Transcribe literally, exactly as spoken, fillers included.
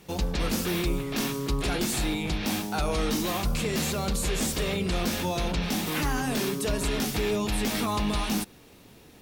We're free, can't you see? Our luck is unsustainable. How does it feel to come on?